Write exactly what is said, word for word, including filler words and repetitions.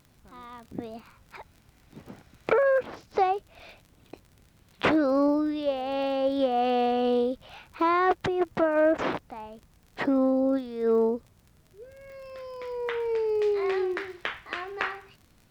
Happy birthday to you. Happy birthday to you.